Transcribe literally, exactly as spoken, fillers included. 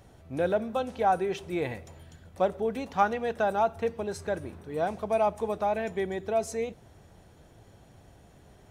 निलंबन के आदेश दिए हैं। परपोटी थाने में तैनात थे पुलिसकर्मी। तो यह अहम खबर आपको बता रहे हैं बेमेतरा से।